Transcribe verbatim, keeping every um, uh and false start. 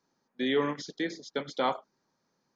The university system staff